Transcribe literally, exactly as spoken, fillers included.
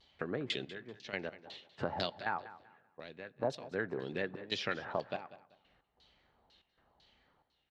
information. They're just trying to, to help out, right? That, that's all they're doing. They're, they're just trying to help out.